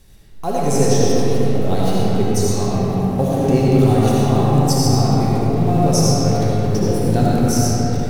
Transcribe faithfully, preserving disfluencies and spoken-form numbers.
Alle gesellschaftlichen Bereiche im Blick zu haben, auch in dem Bereich Farben zu sagen, wie auch immer das vielleicht Kultur verlangt ist.